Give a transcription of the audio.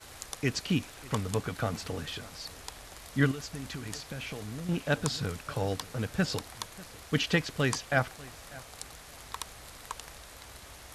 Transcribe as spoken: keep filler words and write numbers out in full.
It's Keith from the Book of Constellations. You're listening to a special mini episode called An Epistle, which takes place after